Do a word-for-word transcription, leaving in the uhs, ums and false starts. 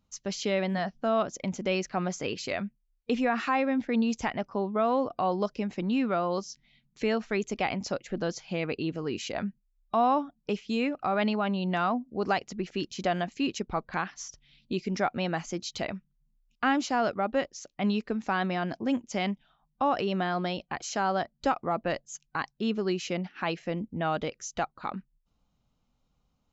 for sharing their thoughts in today's conversation. If you are hiring for a new technical role or looking for new roles, feel free to get in touch with us here at Evolution. Or if you or anyone you know would like to be featured on a future podcast, you can drop me a message too. I'm Charlotte Roberts, and you can find me on LinkedIn or email me at charlotte dot roberts at evolution dash nordics dot com.